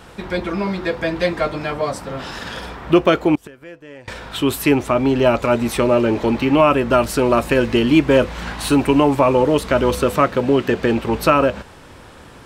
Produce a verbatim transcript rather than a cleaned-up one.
Pentru un om independent ca dumneavoastră? După cum se vede, susțin familia tradițională în continuare, dar sunt la fel de liber, sunt un om valoros care o să facă multe pentru țară.